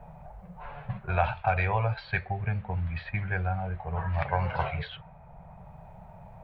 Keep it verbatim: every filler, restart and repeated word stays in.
Las areolas se cubren con visible lana de color marrón rojizo.